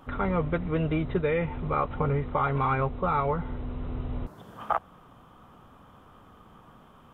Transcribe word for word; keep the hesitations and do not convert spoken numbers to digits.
Kind of a bit windy today, about twenty-five miles per hour.